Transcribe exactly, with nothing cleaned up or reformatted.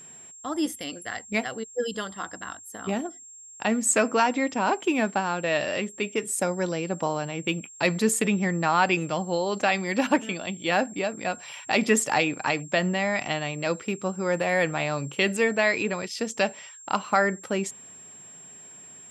all these things that, yeah. that we really don't talk about. So yeah. I'm so glad you're talking about it. I think it's so relatable. And I think I'm just sitting here nodding the whole time you're talking, like, yep, yep, yep. I just, I, I've been there and I know people who are there and my own kids are there. You know, it's just a, a hard place